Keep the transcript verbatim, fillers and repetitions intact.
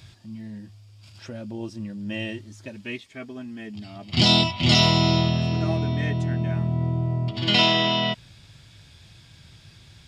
and your trebles and your mid. It's got a bass, treble, and mid knob. That's with all the mid turned down.